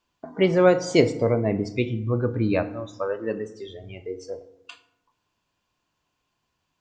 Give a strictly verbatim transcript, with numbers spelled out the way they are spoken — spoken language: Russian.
призывает все стороны обеспечить благоприятные условия для достижения этой цели.